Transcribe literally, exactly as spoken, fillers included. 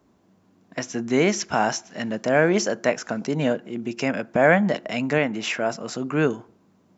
as the days passed and the terrorist attacks continued it became apparent that anger and distrust also grew